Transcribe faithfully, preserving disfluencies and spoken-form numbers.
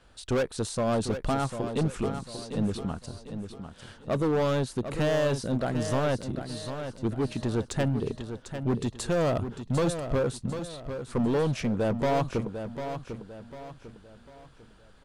to exercise a powerful influence in this matter. Otherwise, the cares and anxieties with which it is attended would deter most persons from launching their bark of